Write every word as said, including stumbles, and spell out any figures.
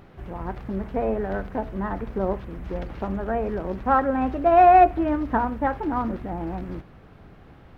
Watson the tailor cutting out his cloak, he gets from the railroad, toddling like a day, Jim comes helping on his land.